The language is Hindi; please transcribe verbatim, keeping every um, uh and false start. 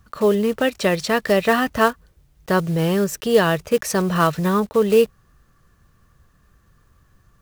खोलने पर चर्चा कर रहा था तब मैं उसकी आर्थिक संभावनाओं को ले